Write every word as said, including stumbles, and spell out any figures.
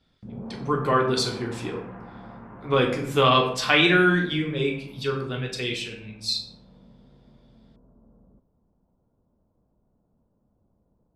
regardless of your field. Like, the tighter you make your limitations,